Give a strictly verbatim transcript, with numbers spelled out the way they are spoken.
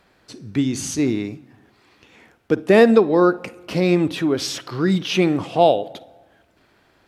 B C. But then the work came to a screeching halt